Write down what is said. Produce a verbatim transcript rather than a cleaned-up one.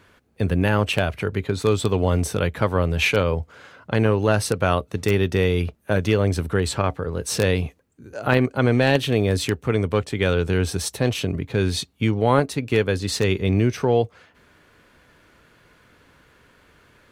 in the Now chapter, because those are the ones that I cover on the show. I know less about the day-to-day uh, dealings of Grace Hopper, let's say. I'm, I'm imagining as you're putting the book together, there's this tension because you want to give, as you say, a neutral